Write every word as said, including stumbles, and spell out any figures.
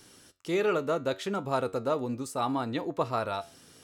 ಕೇರಳದ ದಕ್ಷಿಣ ಭಾರತದ ಒಂದು ಸಾಮಾನ್ಯ ಉಪಹಾರ.